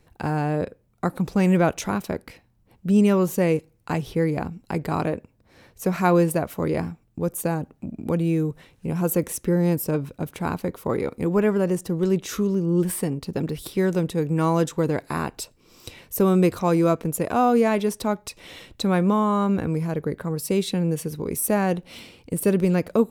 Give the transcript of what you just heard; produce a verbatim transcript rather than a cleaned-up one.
uh, are complaining about traffic. Being able to say, I hear ya, I got it. So how is that for you? What's that? What do you, you know, how's the experience of, of traffic for you? You know, whatever that is, to really truly listen to them, to hear them, to acknowledge where they're at. Someone may call you up and say, oh yeah, I just talked to my mom and we had a great conversation and this is what we said. Instead of being like, oh,